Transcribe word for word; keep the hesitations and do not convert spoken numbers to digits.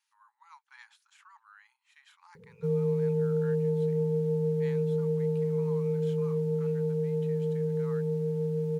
We're well past the shrubbery. She slackened a little in her urgency, and so we came along the slope under the beeches to the garden.